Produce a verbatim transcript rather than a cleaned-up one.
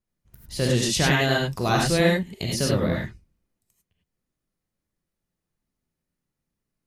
such as china, glassware, and silverware.